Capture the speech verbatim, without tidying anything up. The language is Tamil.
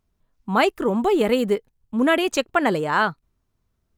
மைக் ரொம்ப எரையுது. முன்னாடியே செக் பண்ணலையா?